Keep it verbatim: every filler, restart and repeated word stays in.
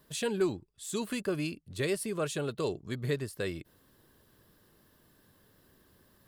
వెర్షన్లు సూఫీ కవి జయసి వెర్షన్లతో విభేదిస్తాయి.